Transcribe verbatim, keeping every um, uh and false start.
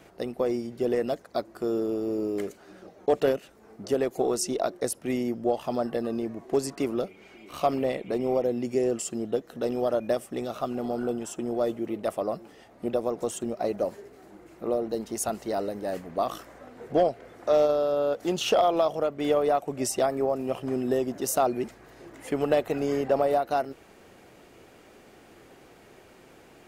dañ koy jëlee nag ak hauteur jëlee ko aussi ak esprit boo xamante ne ni bu positif la xam ne dañu war a liggéeyal suñu dëkk dañu war a def li nga xam ne moom la ñu suñu waajur yi defaloon ñu defal ko suñu ay doom loolu dañ ciy sant yàlla Njaay bu baax. bon incha allahu rabbi yow yaa ko gis yaa ngi woon ñox ñun léegi ci salle bi fi mu nekk nii dama yaakaar